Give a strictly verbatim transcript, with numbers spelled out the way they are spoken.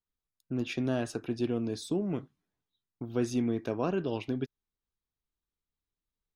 Начиная с определенной суммы, ввозимые товары должны быть